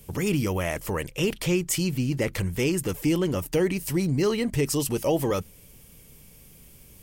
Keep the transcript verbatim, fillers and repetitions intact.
Radio ad for an eight K T V that conveys the feeling of thirty-three million pixels with over a